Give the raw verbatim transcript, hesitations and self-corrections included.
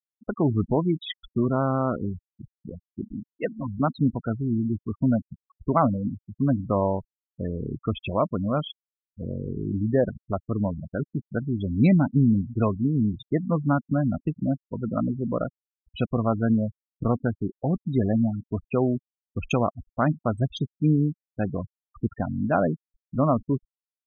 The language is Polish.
taką wypowiedź, która jednoznacznie pokazuje jego stosunek, aktualny stosunek do Kościoła, ponieważ lider Platformy Obywatelskiej stwierdził, że nie ma innej drogi niż jednoznaczne, natychmiast po wybranych wyborach przeprowadzenie procesu oddzielenia Kościołu, Kościoła od państwa ze wszystkimi tego skutkami. Dalej Donald Tusk